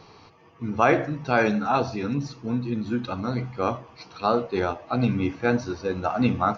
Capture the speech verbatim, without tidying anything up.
In weiten Teilen Asiens und in Südamerika strahlt der Anime-Fernsehsender Animax